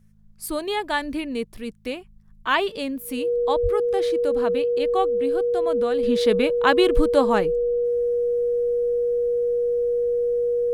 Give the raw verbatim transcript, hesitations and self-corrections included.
সোনিয়া গান্ধীর নেতৃত্বে আইএনসি অপ্রত্যাশিতভাবে একক বৃহত্তম দল হিসেবে আবির্ভূত হয়।